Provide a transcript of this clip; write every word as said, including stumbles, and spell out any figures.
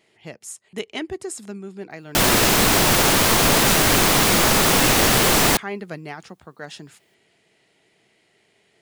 hips. The impetus of the movement I learned kind of a natural progression.